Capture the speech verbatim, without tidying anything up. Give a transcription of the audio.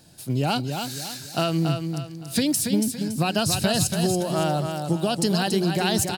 Ja? Ähm, Pfingsten war das Fest, wo, äh, wo Gott den Heiligen Geist